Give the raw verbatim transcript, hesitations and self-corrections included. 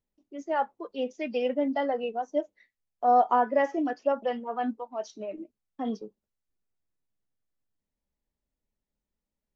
जैसे आपको एक से डेढ़ घंटा लगेगा सिर्फ अ, आगरा से मथुरा वृंदावन पहुंचने में। हाँ जी।